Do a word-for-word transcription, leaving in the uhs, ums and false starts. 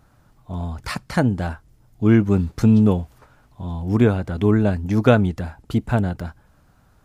어, 탓한다, 울분, 분노, 어, 우려하다, 논란, 유감이다, 비판하다.